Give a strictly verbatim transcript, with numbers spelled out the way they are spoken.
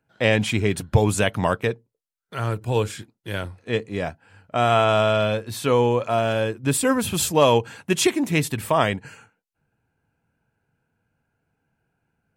And she hates Bozek Market. Uh, Polish, yeah. It, yeah. Uh, so uh, the service was slow. The chicken tasted fine.